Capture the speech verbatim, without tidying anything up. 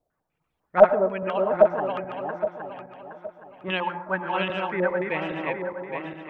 Right? When we're not, you know, when, when, when, when, when, when, when, when, when, when, when,